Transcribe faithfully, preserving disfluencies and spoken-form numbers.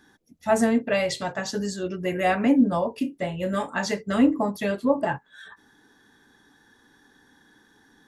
fazer um empréstimo, a taxa de juros dele é a menor que tem. Eu não, a gente não encontra em outro lugar.